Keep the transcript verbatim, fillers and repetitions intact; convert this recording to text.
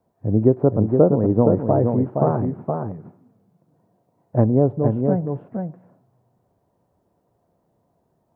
And he gets up and, and suddenly he's only five feet five. five. And he has no and strength. He has no strength.